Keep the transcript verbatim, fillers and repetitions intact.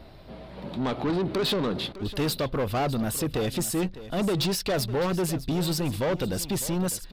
Uma coisa impressionante. O texto aprovado na C T F C ainda diz que as bordas e pisos em volta das piscinas